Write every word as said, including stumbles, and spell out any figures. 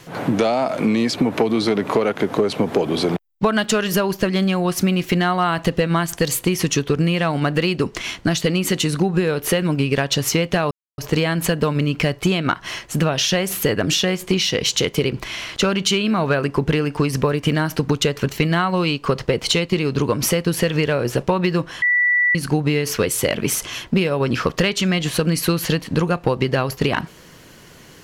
da nismo poduzeli korake koje smo poduzeli. Borna Ćorić zaustavljen je u osmini finala A T P Masters tisuću turnira u Madridu. Naš tenisač izgubio je od sedmog igrača svijeta, Austrijanca Dominika Thiema s dva šest, sedam šest i šest četiri. Ćorić je imao veliku priliku izboriti nastup u četvrtfinalu i kod pet četiri u drugom setu servirao je za pobjedu, izgubio je svoj servis. Bio je ovo njihov treći međusobni susret, druga pobjeda Austrijan.